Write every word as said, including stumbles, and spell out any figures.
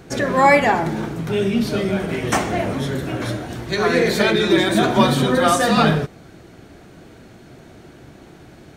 Mister Reuter. Yeah, he's saying that. Hey, we decided to answer questions outside.